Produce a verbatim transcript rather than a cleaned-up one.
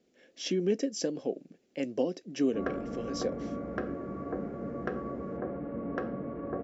She remitted some home and bought jewellery for herself.